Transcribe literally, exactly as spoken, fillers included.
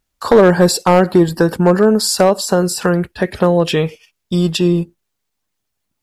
Koller has argued that modern self-censoring technology, for example